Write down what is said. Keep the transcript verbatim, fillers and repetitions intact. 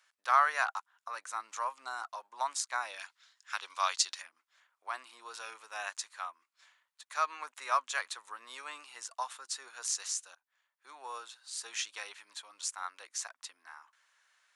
Daria Alexandrovna Oblonskaya had invited him, when he was over there to come, to come with the object of renewing his offer to her sister, who would, so she gave him to understand, accept him now.